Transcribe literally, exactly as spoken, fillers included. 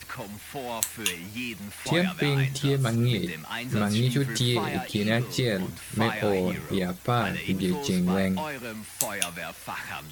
Komfort für jeden Feuerwehreinsatz mit dem Einsatzstiefel Fire Eagle und Fire Hero, ein Produkt von eurem Feuerwehrfachhandel.